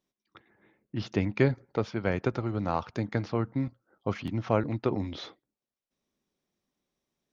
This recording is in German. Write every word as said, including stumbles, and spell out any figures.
Ich denke, dass wir weiter darüber nachdenken sollten, auf jeden Fall unter uns.